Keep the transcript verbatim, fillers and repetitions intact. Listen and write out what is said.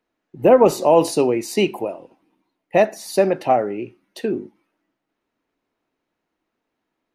There was also a sequel, "Pet Sematary two".